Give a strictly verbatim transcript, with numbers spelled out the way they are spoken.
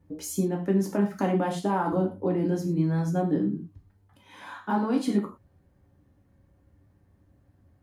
piscina apenas para ficar embaixo da água, olhando as meninas nadando. À noite, ele